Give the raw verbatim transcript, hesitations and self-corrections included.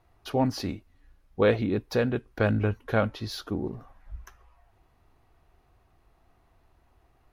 Swansea, where he attended Penlan County School.